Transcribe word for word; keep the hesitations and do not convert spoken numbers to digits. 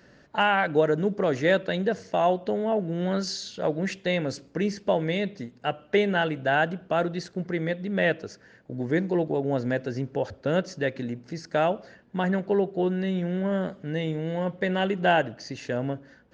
Ah, agora, no projeto ainda faltam algumas, alguns temas, principalmente a penalidade para o descumprimento de metas. O governo colocou algumas metas importantes de equilíbrio fiscal, mas não colocou nenhuma, nenhuma penalidade, o que se chama